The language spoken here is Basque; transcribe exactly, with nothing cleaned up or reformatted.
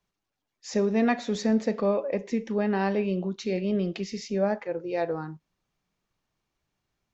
Zeudenak zuzentzeko ez zituen ahalegin gutxi egin Inkisizioak Erdi Aroan.